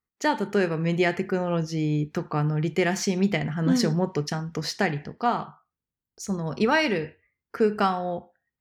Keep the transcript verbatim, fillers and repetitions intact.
じゃあ例えばメディアテクノロジーとかのリテラシーみたいな話をもっとちゃんとしたりとか、うん、そのいわゆる空間を